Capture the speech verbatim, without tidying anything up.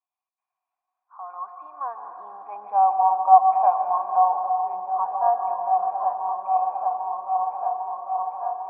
何老師問現正在旺角長旺道勸學生早啲去屋企。